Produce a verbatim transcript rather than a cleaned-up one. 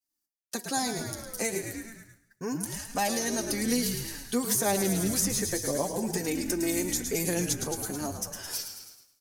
Der kleine Erik. Hm? Weil er natürlich durch seine musische Begabung den Eltern eher entsprochen hat.